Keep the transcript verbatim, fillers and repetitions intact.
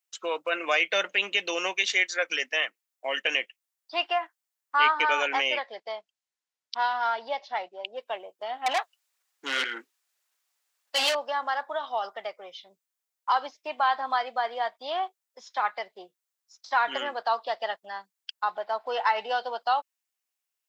इसको अपन व्हाइट और पिंक के दोनों के शेड्स रख लेते हैं ऑल्टरनेट। ठीक है, हाँ, एक के हाँ, बगल में ऐसे एक। रख लेते हैं। हाँ हाँ ये अच्छा आइडिया, ये कर लेते हैं, है ना। हम्म तो ये हो गया हमारा पूरा हॉल का डेकोरेशन। अब इसके बाद हमारी बारी आती है स्टार्टर की। स्टार्टर में हम्म बताओ क्या क्या रखना है, आप बताओ, कोई आइडिया हो तो बताओ।